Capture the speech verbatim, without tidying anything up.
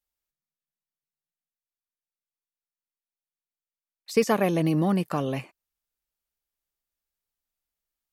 Sisarelleni Monikalle.